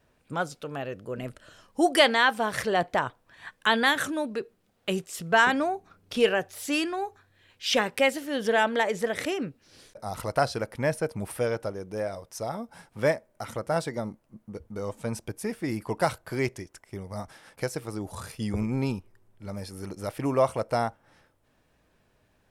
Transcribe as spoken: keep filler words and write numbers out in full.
מה זאת אומרת גונב? הוא גנב החלטה. אנחנו הצבענו כי רצינו שהכסף יוזרם לאזרחים. ההחלטה של הכנסת מופרת על ידי האוצר, והחלטה שגם באופן ספציפי היא כל כך קריטית. כאילו, הכסף הזה הוא חיוני למשק, זה, זה אפילו לא החלטה